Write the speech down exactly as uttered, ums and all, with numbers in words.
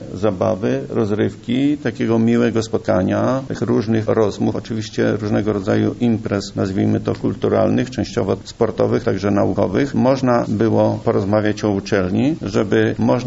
zabawy, rozrywki, takiego miłego spotkania, tych różnych rozmów, oczywiście różnego rodzaju imprez, nazwijmy to kulturalnych, częściowo sportowych, także naukowych. Można było porozmawiać o uczelni, żeby można